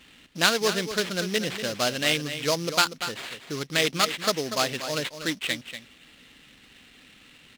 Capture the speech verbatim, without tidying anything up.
Now there was in prison a minister by the name of John the Baptist, who had made much trouble by his honest preaching.